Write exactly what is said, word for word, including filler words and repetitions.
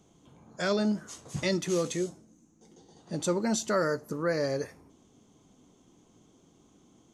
Allen N two oh two. And so we're going to start our thread